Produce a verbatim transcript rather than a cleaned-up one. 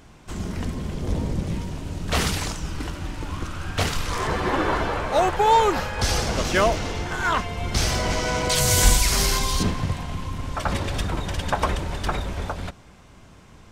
On bouge! Attention! Ah!